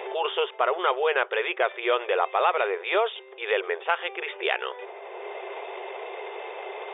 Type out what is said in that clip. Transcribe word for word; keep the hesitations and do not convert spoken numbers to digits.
Cursos para una buena predicación de la palabra de Dios y del mensaje cristiano.